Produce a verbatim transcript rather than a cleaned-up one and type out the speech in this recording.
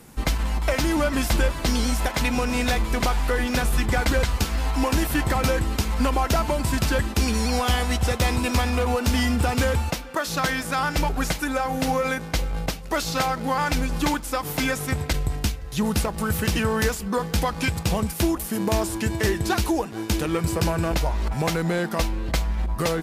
Anywhere me step, me stack the money like tobacco in a cigarette. Money fi collect, no matter bounce check. Me want richer than the man who own the internet. Pressure is on, but we still a hold it. Pressure go on, the youths a face it. Youths a pray fi erase broke pocket. Hunt food fi basket. Hey, Jacone, tell them some man a back money maker. Girl